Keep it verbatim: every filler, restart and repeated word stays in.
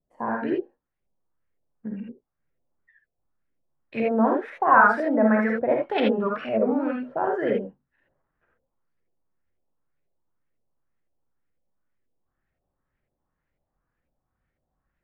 sabe? Uhum. Eu não faço ainda, mas eu pretendo, eu quero muito fazer.